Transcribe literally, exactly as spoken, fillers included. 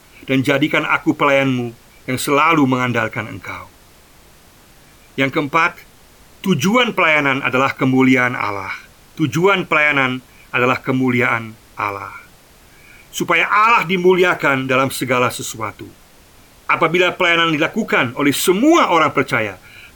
dan jadikan aku pelayanmu yang selalu mengandalkan Engkau. Yang keempat, tujuan pelayanan adalah kemuliaan Allah. Tujuan pelayanan adalah kemuliaan Allah, supaya Allah dimuliakan dalam segala sesuatu. Apabila pelayanan dilakukan oleh semua orang percaya,